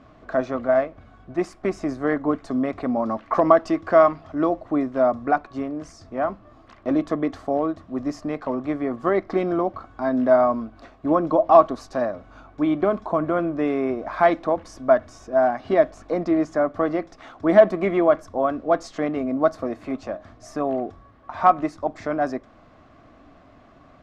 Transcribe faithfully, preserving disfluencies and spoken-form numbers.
casual guy. This piece is very good to make a monochromatic um, look with uh, black jeans, yeah, a little bit fold. With this sneaker will give you a very clean look, and um, you won't go out of style. We don't condone the high tops, but uh, here at N T V Style Project, we had to give you what's on, what's trending, and what's for the future. So have this option as a